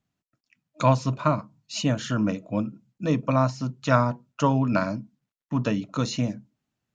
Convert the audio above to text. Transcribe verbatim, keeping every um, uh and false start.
高斯帕县是美国内布拉斯加州南部的一个县。